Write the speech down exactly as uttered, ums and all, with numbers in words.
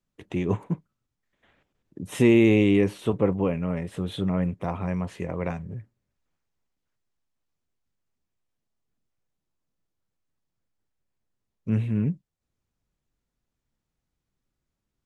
Activo. Sí, es súper bueno, eso es una ventaja demasiado grande. Ujú.